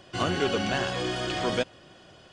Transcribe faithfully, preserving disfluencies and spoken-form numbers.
under the mat to prevent